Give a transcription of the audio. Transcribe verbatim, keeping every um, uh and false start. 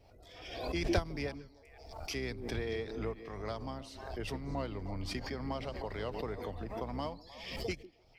Y también que entre los programas es uno de los municipios más aporreados por el conflicto armado y